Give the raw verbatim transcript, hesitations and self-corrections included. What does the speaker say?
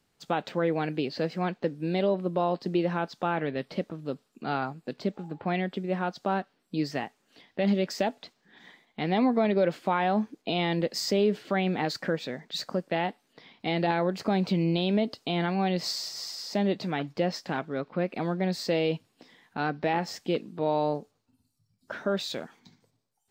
spot to where you want to be. So if you want the middle of the ball to be the hot spot, or the tip of the uh, the tip of the pointer to be the hot spot, use that. Then hit accept, and then we're going to go to File and Save Frame as Cursor. Just click that, and uh, we're just going to name it, and I'm going to send it to my desktop real quick, and we're going to say uh, Basketball Cursor.